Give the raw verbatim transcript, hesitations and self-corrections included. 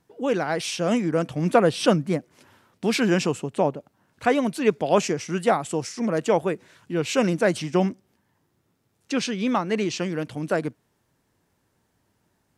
未来神与人同在的圣殿不是人手所造的，他用自己的宝血十字架所赎买的教会，有圣灵在其中，就是以马内利神与人同在一个